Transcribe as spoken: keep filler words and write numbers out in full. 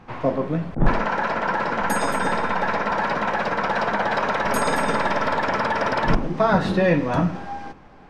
Probably. The power steering ram